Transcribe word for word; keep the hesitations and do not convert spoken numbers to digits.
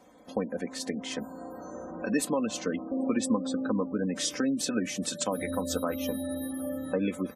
point of extinction. At this monastery, Buddhist monks have come up with an extreme solution to tiger conservation. They live with